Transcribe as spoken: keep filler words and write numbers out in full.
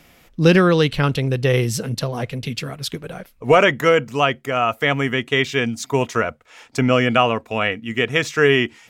literally counting the days until I can teach her how to scuba dive. What a good, like, uh, family vacation school trip to Million Dollar Point. You get history,